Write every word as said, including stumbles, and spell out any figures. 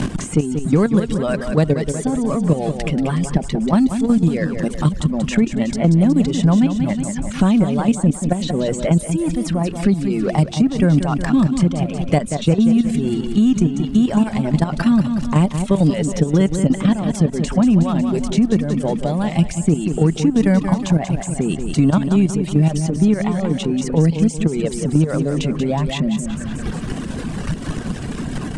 See, your lip look, whether it's subtle or bold, can last up to one full year with optimal treatment and no additional maintenance. Find a licensed specialist and see if it's right for you at Juvederm dot com today. That's J U V E D E R M dot com. Add fullness to lips in adults over twenty-one with Juvederm Volbella X C or Juvederm Ultra X C. Do not use if you have severe allergies or a history of severe allergic reactions.